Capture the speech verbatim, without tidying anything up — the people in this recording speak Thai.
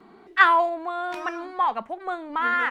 เอามึงมันเหมาะกับพวกมึงมาก